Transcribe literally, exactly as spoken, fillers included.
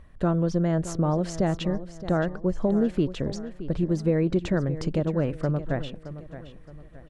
Don was a man small of stature, dark, with homely features, but he was very determined to get away from oppression.